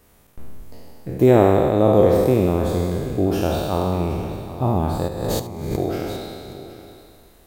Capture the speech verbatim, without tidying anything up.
Tía laborestino sin puŝas al mi, amas eĉ puŝas.